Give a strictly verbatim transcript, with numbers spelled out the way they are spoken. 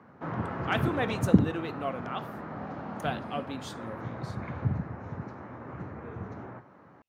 I feel maybe it's a little bit not enough, but I'd be interested in reviews.